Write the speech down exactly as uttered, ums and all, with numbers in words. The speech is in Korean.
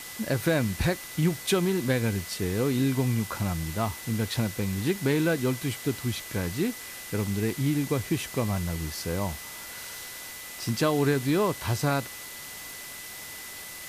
에프엠 백육 점 일 메가헤르츠예요. 천육십일 임백천의 백뮤직 매일 낮 열두 시부터 두 시까지 여러분들의 일과 휴식과 만나고 있어요. 진짜 올해도요 다사